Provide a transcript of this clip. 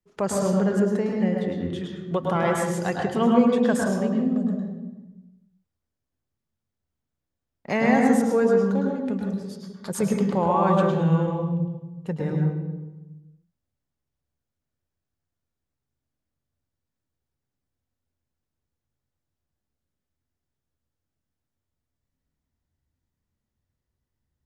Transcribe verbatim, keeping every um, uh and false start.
Ocupação o Brasil tem, né? De, de botar esses. Aqui tu não vê indicação nenhuma, né? É essas coisas, nunca vi, pelo menos. Assim que tu pode ou não, entendeu?